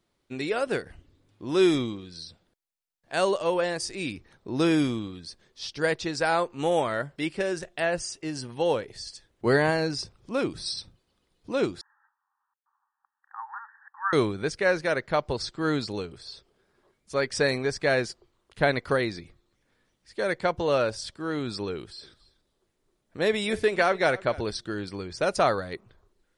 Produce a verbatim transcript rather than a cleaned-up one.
And the other, lose. L O S E, lose, stretches out more because S is voiced. Whereas loose, loose. A loose screw. This guy's got a couple screws loose. It's like saying this guy's kind of crazy. He's got a couple of screws loose. Maybe you think I've got a couple of screws loose. That's all right.